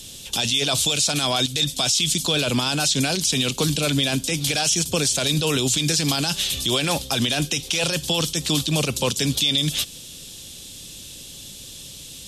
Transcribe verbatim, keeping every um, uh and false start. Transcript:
allí de la Fuerza Naval del Pacífico de la Armada Nacional. Señor contraalmirante, gracias por estar en W Fin de Semana. Y bueno, almirante, ¿qué reporte, qué último reporte tienen